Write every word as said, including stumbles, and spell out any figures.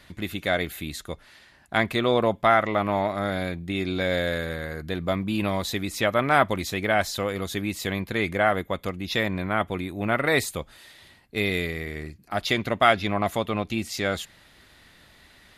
semplificare il fisco. Anche loro parlano eh, del, del bambino seviziato a Napoli, sei grasso e lo seviziano in tre, grave, quattordicenne, Napoli, un arresto. E a centropagina una fotonotizia